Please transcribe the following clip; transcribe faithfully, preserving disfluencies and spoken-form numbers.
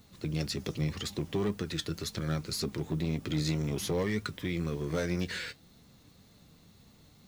От Агенция пътна инфраструктура пътищата в страната са проходими при зимни условия, като има въведени